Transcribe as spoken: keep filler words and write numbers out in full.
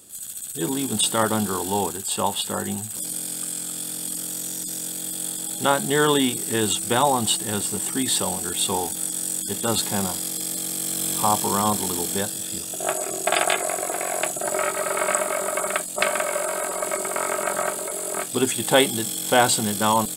It'll even start under a load. It's self-starting. Not nearly as balanced as the three-cylinder, so it does kind of hop around a little bit. If you but if you tighten it, fasten it down